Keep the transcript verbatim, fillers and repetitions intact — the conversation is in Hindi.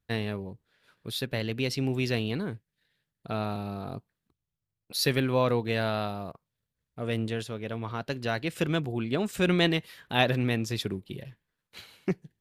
है वो। उससे पहले भी ऐसी मूवीज आई हैं ना, आ, सिविल वॉर हो गया, अवेंजर्स वगैरह, वहां तक जाके फिर मैं भूल गया हूँ, फिर मैंने आयरन मैन से शुरू किया है।